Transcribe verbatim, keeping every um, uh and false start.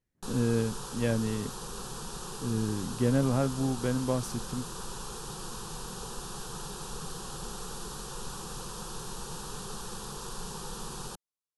Ee, yani e, genel hal bu benim bahsettiğim.